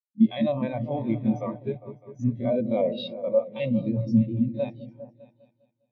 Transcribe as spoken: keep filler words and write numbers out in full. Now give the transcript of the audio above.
Wie einer meiner Vorredner sagte, sind wir alle gleich, aber einige sind eben gleich.